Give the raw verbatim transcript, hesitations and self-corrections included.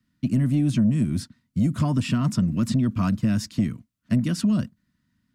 interviews or news, you call the shots on what's in your podcast queue. And guess what?